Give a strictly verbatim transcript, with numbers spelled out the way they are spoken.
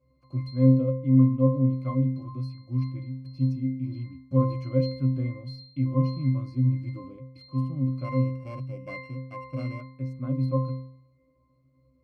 В континента има и много уникални по рода си гущери, птици и риби. Поради човешката дейност и външни инвазивни видове, изкуствено докарани от хората обаче, Австралия е с най-високата